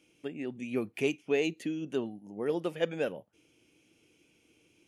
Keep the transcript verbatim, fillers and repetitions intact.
It'll be your gateway to the world of heavy metal.